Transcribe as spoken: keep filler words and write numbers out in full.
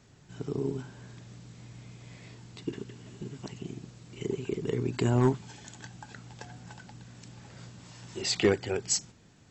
So, if I can get it here, there we go. You screw it till it's